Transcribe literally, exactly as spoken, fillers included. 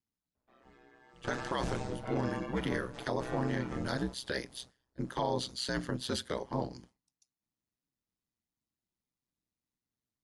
Jack Profit was born in Whittier, California, United States, and calls San Francisco home.